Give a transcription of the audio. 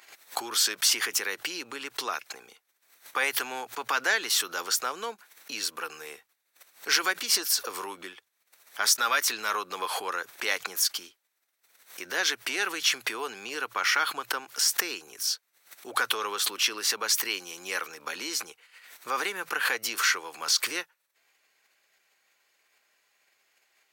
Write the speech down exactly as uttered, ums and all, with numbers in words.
Курсы психотерапии были платными, поэтому попадали сюда в основном избранные. Живописец Врубель, основатель народного хора Пятницкий и даже первый чемпион мира по шахматам Стейниц, у которого случилось обострение нервной болезни во время проходившего в Москве